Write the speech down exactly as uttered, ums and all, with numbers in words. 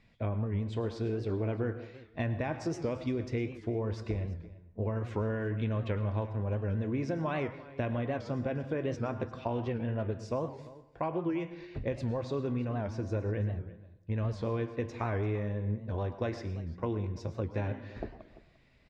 uh, marine sources or whatever. And that's the stuff you would take for skin or for, you know, general health and whatever. And the reason why that might have some benefit is not the collagen in and of itself, probably. It's more so the amino acids that are in it. You know, so it, it's high in, you know, like glycine, proline, stuff like that.